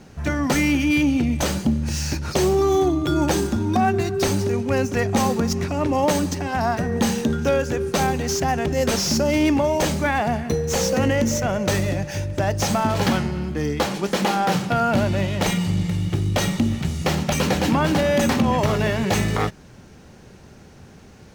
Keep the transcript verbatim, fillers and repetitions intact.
Ooh, Monday, Tuesday, Wednesday always come on time. Thursday, Friday, Saturday, the same old grind. Sunday, Sunday, that's my one day with my honey. Monday morning.